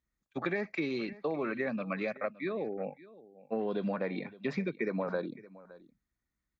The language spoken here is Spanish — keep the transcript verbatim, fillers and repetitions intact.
¿Tú crees que todo volvería a la normalidad rápido o, o demoraría? Yo siento que demoraría.